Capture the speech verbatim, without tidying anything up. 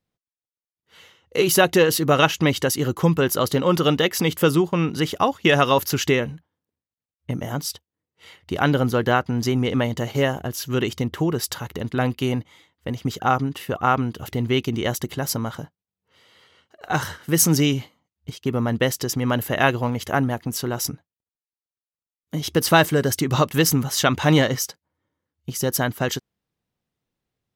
»Ich sagte, es überrascht mich, dass Ihre Kumpels aus den unteren Decks nicht versuchen, sich auch hier heraufzustehlen.« »Im Ernst? Die anderen Soldaten sehen mir immer hinterher, als würde ich den Todestrakt entlang gehen, wenn ich mich Abend für Abend auf den Weg in die erste Klasse mache. Ach, wissen Sie, ich gebe mein Bestes, mir meine Verärgerung nicht anmerken zu lassen. Ich bezweifle, dass die überhaupt wissen, was Champagner ist. Ich setze ein falsches